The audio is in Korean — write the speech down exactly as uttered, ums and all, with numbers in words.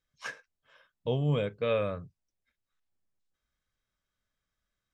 너무 약간